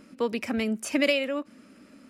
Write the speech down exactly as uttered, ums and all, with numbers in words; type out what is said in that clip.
People become intimidated